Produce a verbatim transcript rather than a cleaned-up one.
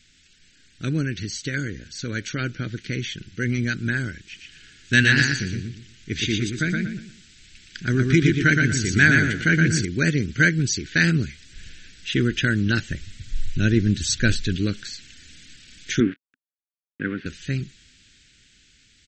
I wanted hysteria, so I tried provocation, bringing up marriage, then asking if she was pregnant. I repeated pregnancy, marriage, pregnancy, wedding, pregnancy, family. She returned nothing, not even disgusted looks. Truth. There was a faint